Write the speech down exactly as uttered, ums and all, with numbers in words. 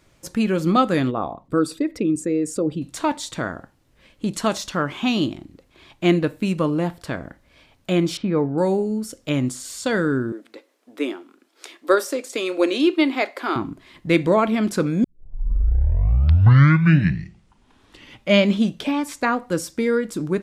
Peter's mother-in-law. Verse fifteen says, so he touched her. He touched her hand, and the fever left her, and she arose and served them. Verse sixteen, when evening had come, they brought him to me, and he cast out the spirits with